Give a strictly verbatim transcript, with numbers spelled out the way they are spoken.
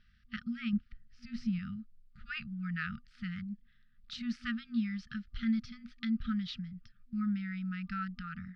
At length Soussio, quite worn out, said, "Choose seven years of penitence and punishment, or marry my goddaughter."